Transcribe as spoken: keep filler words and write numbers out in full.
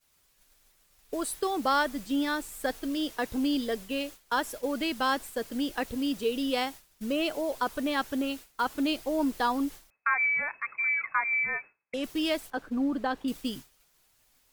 उस तों बाद जि'यां सतमीं अठमीं लग्गे अस ओह्दे बाद सतमीं अठमीं जेह्ड़ी ऐ में ओह् अपने अपने अपने होम टाउन एपीऐस्स अखनूर दा कीती।